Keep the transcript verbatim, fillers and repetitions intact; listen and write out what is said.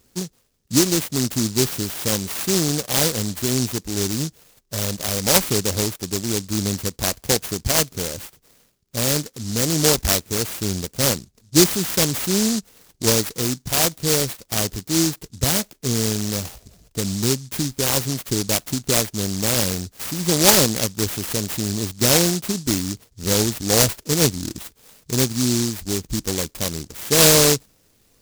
You're listening to This Is Some Scene. I am James Ippoliti, and I am also the host of the Real Demons of Pop Culture podcast, and many more podcasts soon to come. This Is Some Scene was a podcast I produced back in the mid two thousands to about two thousand nine. Season one of This Is Some Scene is going to be those lost interviews. Interviews with people like Tommy Wiseau,